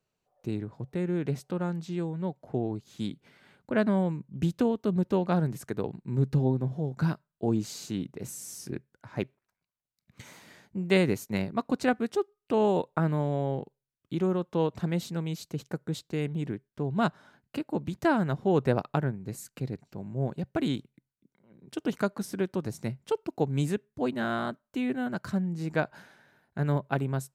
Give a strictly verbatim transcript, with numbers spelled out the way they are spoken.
ているホテルレストラン需要のコーヒー、これあの微糖と無糖があるんですけど、無糖の方が美味しいです。はい。でですね、まあ、こちらちょっとあのいろいろと試し飲みして比較してみると、まあ結構ビターな方ではあるんですけれども、やっぱりちょっと比較するとですね、ちょっとこう水っぽいなっていうような感じがあのあります。